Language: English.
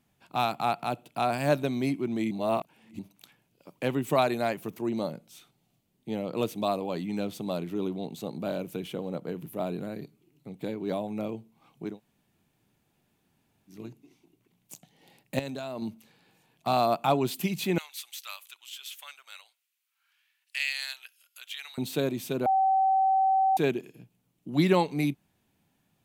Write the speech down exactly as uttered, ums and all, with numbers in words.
I, I, I had them meet with me every Friday night for three months. You know, listen, by the way, you know somebody's really wanting something bad if they're showing up every Friday night. Okay, we all know. We don't easily. And um, uh, I was teaching on some stuff that was just fundamental. And a gentleman said, he said, uh, said, we don't need